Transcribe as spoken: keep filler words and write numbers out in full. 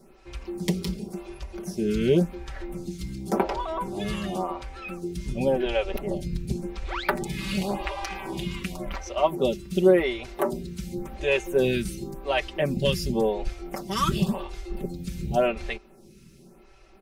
See? Oh, I'm gonna do it over here. So I've got three. This is like impossible. I don't think